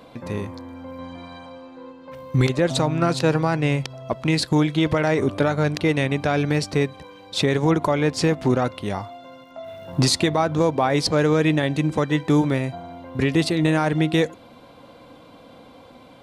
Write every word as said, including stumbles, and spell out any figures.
थे। मेजर सोमनाथ शर्मा ने अपनी स्कूल की पढ़ाई उत्तराखंड के नैनीताल में स्थित शेरवुड कॉलेज से पूरा किया, जिसके बाद वो बाईस फरवरी उन्नीस सौ बयालीस में ब्रिटिश इंडियन आर्मी के